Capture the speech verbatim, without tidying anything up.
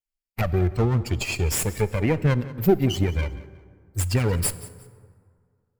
Aby połączyć się z sekretariatem, wybierz jeden. Z działem